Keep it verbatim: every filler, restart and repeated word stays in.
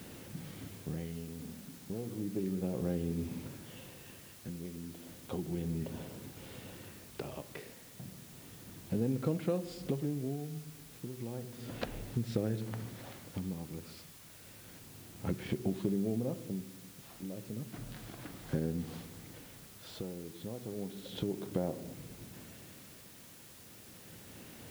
Rain. Where would we be without rain? And wind, cold wind, dark. And then the contrast, lovely and warm, full of light inside. How marvellous. I hope you're all feeling warm enough and light enough. Um, so tonight I wanted to talk about